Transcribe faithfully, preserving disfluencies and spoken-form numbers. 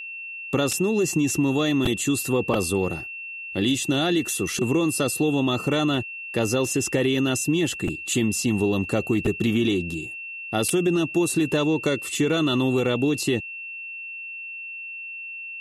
Проснулось несмываемое чувство позора. Лично Алексу шеврон со словом «охрана» казался скорее насмешкой, чем символом какой-то привилегии. Особенно после того, как вчера на новой работе